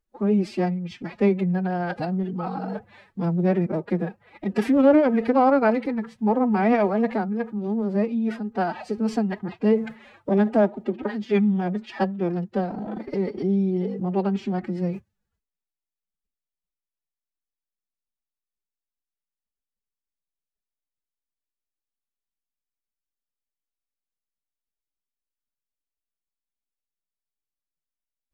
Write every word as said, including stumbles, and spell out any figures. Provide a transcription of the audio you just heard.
كويس يعني مش محتاج إن أنا أتعامل مع مع مدرب أو كده. أنت في مدرب قبل كده عرض عليك إنك تتمرن معاه أو قالك أعمل لك نظام غذائي فأنت حسيت مثلا إنك محتاج، ولا أنت كنت بتروح الجيم ما قابلتش حد، ولا أنت إيه إيه الموضوع ده مشي معاك إزاي؟